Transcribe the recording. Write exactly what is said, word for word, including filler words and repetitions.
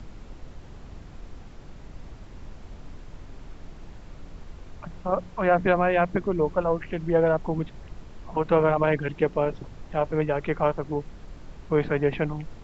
और और या फिर हमारे यहाँ पे कोई लोकल आउटलेट भी अगर आपको कुछ हो तो, अगर हमारे घर के पास यहाँ पे मैं जाके खा सकूँ, कोई सजेशन हो।